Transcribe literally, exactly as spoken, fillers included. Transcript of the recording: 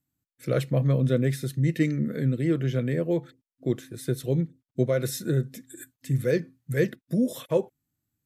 Vielleicht machen wir unser nächstes Meeting in Rio de Janeiro. Gut, ist jetzt rum. Wobei das äh, die Welt, Weltbuchhaupt